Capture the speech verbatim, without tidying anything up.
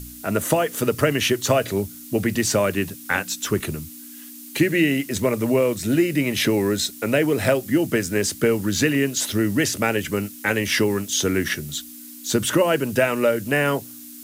and the fight for the Premiership title will be decided at Twickenham. Q B E is one of the world's leading insurers, and they will help your business build resilience through risk management and insurance solutions. Subscribe and download now